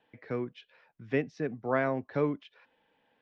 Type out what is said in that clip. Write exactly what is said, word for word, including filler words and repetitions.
coach, Vincent Brown, coach.